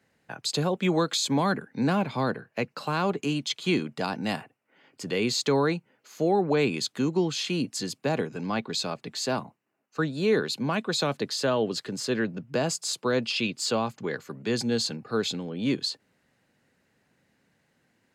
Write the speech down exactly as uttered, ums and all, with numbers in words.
apps to help you work smarter, not harder, at cloud H Q dot net. Today's story, four ways Google Sheets is better than Microsoft Excel. For years, Microsoft Excel was considered the best spreadsheet software for business and personal use.